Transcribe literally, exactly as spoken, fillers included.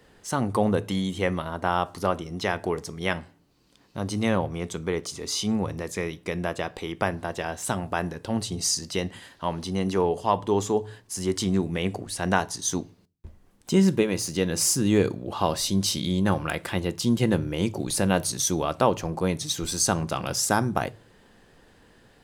上工的第一天嘛，那大家不知道连假过得怎么样？那今天呢，我们也准备了几则新闻在这里跟大家陪伴大家上班的通勤时间。那我们今天就话不多说，直接进入美股三大指数。今天是北美时间的四月五号星期一，那我们来看一下今天的美股三大指数啊，道琼工业指数是上涨了三百。